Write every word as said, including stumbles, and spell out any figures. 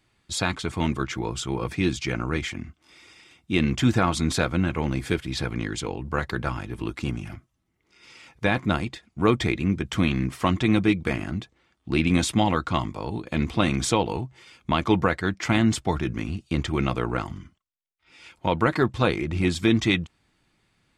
saxophone virtuoso of his generation. In two thousand seven, at only fifty-seven years old, Brecker died of leukemia. That night, rotating between fronting a big band, leading a smaller combo, and playing solo, Michael Brecker transported me into another realm. While Brecker played, his vintage